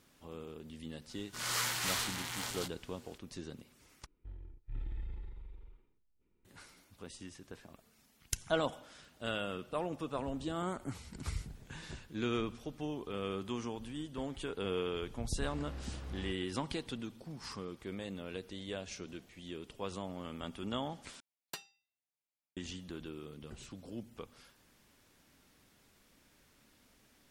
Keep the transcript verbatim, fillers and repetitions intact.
euh, du Vinatier. Merci beaucoup Claude, à toi pour toutes ces années. Préciser cette affaire-là. Alors, euh, parlons peu, parlons bien. Le propos euh, d'aujourd'hui donc euh, concerne les enquêtes de coûts euh, que mène l'A T I H depuis euh, trois ans euh, maintenant, l'égide d'un sous-groupe